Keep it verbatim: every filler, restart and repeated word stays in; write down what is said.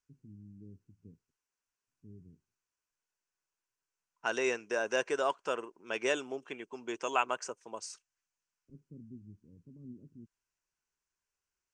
الستات السيدات. حاليا ده ده كده اكتر مجال ممكن يكون بيطلع مكسب في مصر. اكتر بيزنس اه طبعا الاكل